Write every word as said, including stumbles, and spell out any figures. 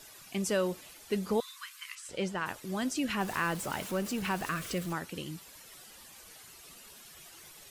And so the goal with this is that once you have ads live, once you have active marketing,